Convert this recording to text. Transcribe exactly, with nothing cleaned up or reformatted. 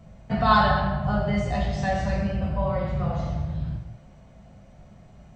The bottom of this exercise so I can make the whole range of motion.